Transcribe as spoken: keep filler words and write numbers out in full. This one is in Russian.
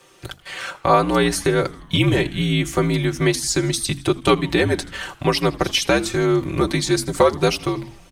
А, ну а если имя и фамилию вместе совместить, то Тоби Дэмит можно прочитать, ну это известный факт, да, что